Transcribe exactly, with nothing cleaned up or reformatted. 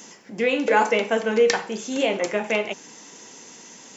during Joel's twenty first birthday party he and the girlfriend